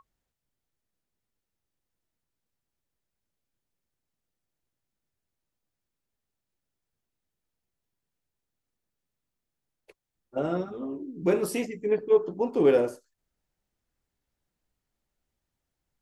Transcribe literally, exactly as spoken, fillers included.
Ah, bueno, sí, sí tienes todo tu punto, verás.